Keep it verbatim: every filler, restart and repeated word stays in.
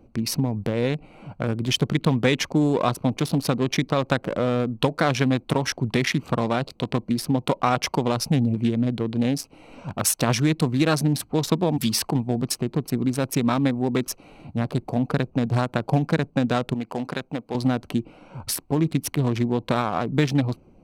písmo B, kdežto pri tom Bčku, aspoň čo som sa dočítal, tak dokážeme trošku dešifrovať toto písmo, to Ačko vlastne nevieme dodnes. A sťažuje to výrazným spôsobom výskum vôbec tejto civilizácie? Máme vôbec nejaké konkrétne dáta, konkrétne dátumy, konkrétne poznatky z politického života a aj bežného